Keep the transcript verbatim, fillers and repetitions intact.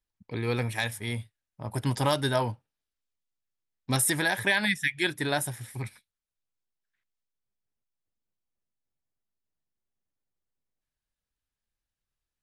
واللي يقول لك مش عارف ايه. انا كنت متردد اوي، بس في الاخر يعني سجلت للاسف الفرن.